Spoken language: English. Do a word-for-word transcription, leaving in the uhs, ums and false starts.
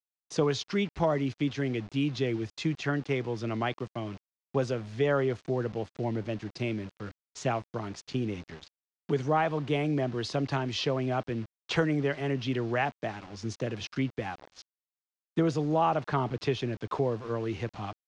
So a street party featuring a D J with two turntables and a microphone was a very affordable form of entertainment for South Bronx teenagers, with rival gang members sometimes showing up and turning their energy to rap battles instead of street battles. There was a lot of competition at the core of early hip-hop,